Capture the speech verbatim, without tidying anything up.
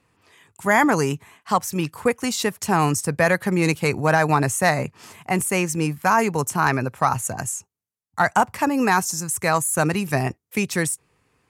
Grammarly helps me quickly shift tones to better communicate what I want to say and saves me valuable time in the process. Our upcoming Masters of Scale Summit event features